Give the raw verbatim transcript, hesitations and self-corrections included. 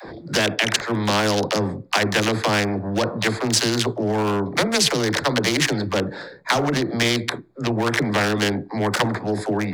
that extra mile of identifying what differences, or not necessarily accommodations, but how would it make the work environment more comfortable for you?